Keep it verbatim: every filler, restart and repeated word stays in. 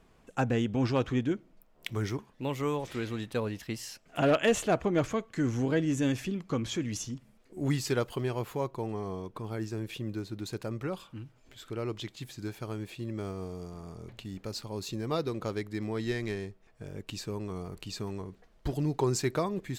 Ah ben bonjour à tous les deux. Bonjour. Bonjour tous les auditeurs, auditrices. Alors, est-ce la première fois que vous réalisez un film comme celui-ci ? Oui, c'est la première fois qu'on, euh, qu'on réalise un film de, de cette ampleur, mmh. puisque là, l'objectif, c'est de faire un film euh, qui passera au cinéma, donc avec des moyens et, euh, qui sont, euh, qui sont pour nous conséquents, puis,